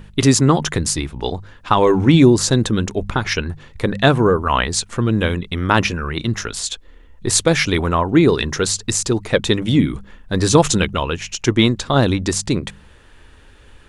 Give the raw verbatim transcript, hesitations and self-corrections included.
It is not conceivable how a real sentiment or passion can ever arise from a known imaginary interest, especially when our real interest is still kept in view and is often acknowledged to be entirely distinct.